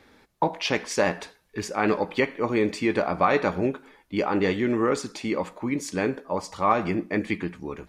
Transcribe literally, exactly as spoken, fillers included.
Object-Z ist eine objektorientierte Erweiterung, die an der University of Queensland, Australien, entwickelt wurde.